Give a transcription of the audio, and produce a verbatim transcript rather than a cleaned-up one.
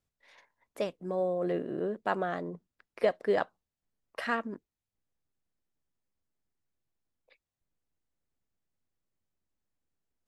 เจ็ดโมงหรือประมาณเกือบเกือบค่